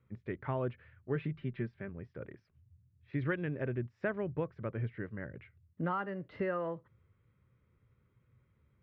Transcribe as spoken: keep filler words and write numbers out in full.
in State College, where she teaches family studies. She's written and edited several books about the history of marriage. Not until